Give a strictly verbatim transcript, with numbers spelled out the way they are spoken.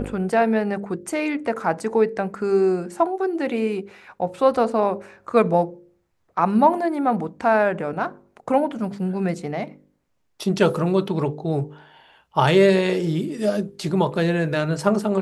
존재하면은 고체일 때 가지고 있던 그 성분들이 없어져서 그걸 먹, 안 먹는 이만 못하려나? 그런 것도 좀 궁금해지네. 진짜 그런 것도 그렇고, 아예 이, 지금 아까 전에 나는 상상을